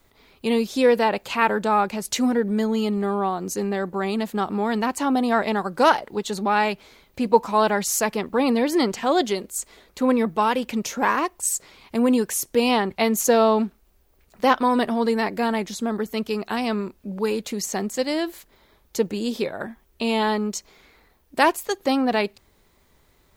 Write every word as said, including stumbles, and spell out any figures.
You know, you hear that a cat or dog has two hundred million neurons in their brain, if not more, and that's how many are in our gut, which is why people call it our second brain. There's an intelligence to when your body contracts and when you expand. And so that moment holding that gun, I just remember thinking, I am way too sensitive to be here. And that's the thing that I